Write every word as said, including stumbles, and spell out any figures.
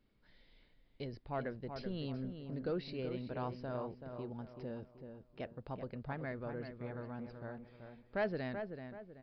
is part of the team negotiating, but also if he wants to get Republican primary voters if he ever runs for president.